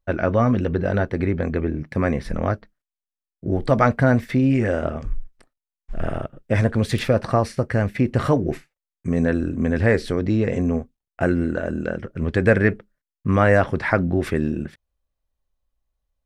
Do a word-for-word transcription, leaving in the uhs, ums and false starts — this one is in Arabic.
العظام اللي بدأناه تقريبا قبل ثمانية سنوات. وطبعا كان في آه آه احنا كمستشفيات خاصة كان في تخوف من من الهيئة السعودية انه المتدرب ما ياخذ حقه في